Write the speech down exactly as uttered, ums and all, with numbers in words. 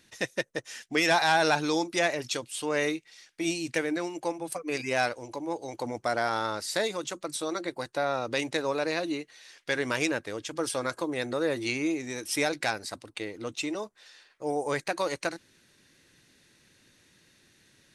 Mira, a las lumpias, el chop suey, y, y te venden un combo familiar, un combo un como para seis, ocho personas que cuesta veinte dólares allí, pero imagínate, ocho personas comiendo de allí, de- sí alcanza, porque los chinos o, o esta, co- esta